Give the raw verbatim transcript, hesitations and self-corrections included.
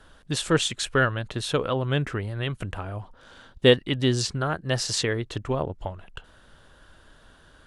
This first experiment is so elementary and infantile that it is not necessary to dwell upon it.